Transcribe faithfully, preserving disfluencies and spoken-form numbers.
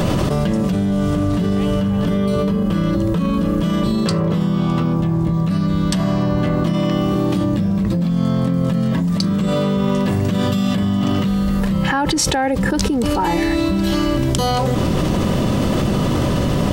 How to start a cooking fire.